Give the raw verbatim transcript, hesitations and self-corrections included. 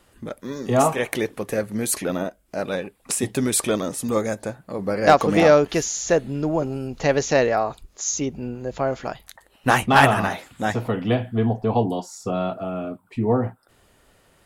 Mm, ja. Strekk litt på T V-musklene, eller sittemusklene, som det også heter. Og bare ja, for vi har jo ikke sett noen T V-serier siden Firefly. Nei, nei, nei, nei, nei. Selvfølgelig. Vi måtte jo holde oss uh, pure.